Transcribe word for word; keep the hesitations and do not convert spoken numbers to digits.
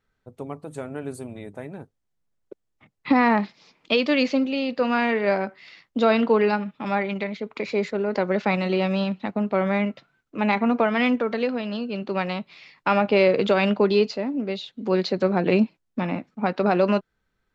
আর তোমার তো জার্নালিজম নিয়ে, তাই না? হ্যাঁ, এই তো রিসেন্টলি তোমার জয়েন করলাম। আমার ইন্টার্নশিপটা শেষ হলো, তারপরে ফাইনালি আমি এখন পার্মানেন্ট, মানে এখনো পার্মানেন্ট টোটালি হয়নি কিন্তু মানে আমাকে জয়েন করিয়েছে। বেশ বলছে তো ভালোই, মানে হয়তো ভালো মতো